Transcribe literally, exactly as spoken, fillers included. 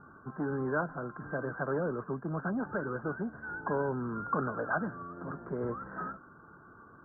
continuidad al que se ha desarrollado en los últimos años, pero eso sí, con, con novedades, porque